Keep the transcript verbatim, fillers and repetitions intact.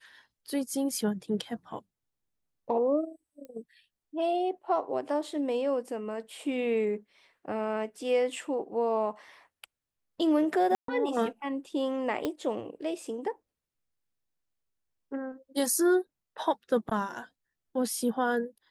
最近喜欢听 K-pop。哦，K-pop 我倒是没有怎么去呃接触过。英文歌的话，你喜嗯欢听哪一种类型的？嗯，也是 pop 的吧。我喜欢